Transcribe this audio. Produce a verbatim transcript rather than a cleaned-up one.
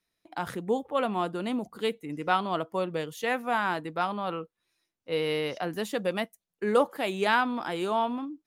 החיבור פה למועדונים הוא קריטי, דיברנו על הפועל באר שבע, דיברנו על, על זה שבאמת לא קיים היום